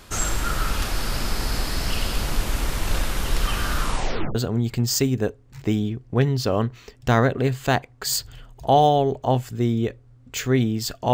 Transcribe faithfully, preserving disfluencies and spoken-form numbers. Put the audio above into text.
And you can see that the wind zone directly affects all of the trees